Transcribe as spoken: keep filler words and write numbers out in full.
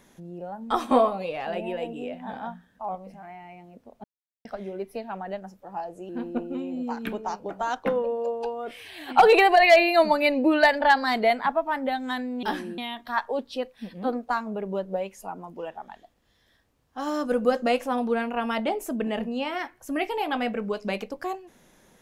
Gilang. Oh iya, lagi-lagi ya. Uh, kalau misalnya yang itu, kok julid sih Ramadan astagfirullahaladzim. takut, takut, takut. Oke, kita balik lagi ngomongin bulan Ramadan. Apa pandangannya Kak Ucit mm-hmm. tentang berbuat baik selama bulan Ramadan? Ah, berbuat baik selama bulan Ramadan sebenarnya, sebenarnya kan yang namanya berbuat baik itu kan